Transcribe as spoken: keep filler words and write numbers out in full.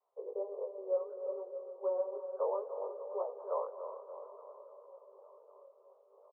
fading in the ocean, swim with shores and sweat shores.